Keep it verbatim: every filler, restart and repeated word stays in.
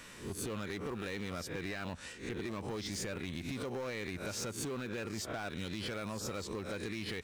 soluzione dei problemi, ma speriamo che prima o poi ci si arrivi. Tito Boeri, tassazione del risparmio, dice la nostra ascoltatrice